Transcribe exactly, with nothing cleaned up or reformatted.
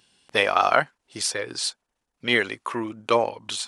They are, he says, merely crude daubs.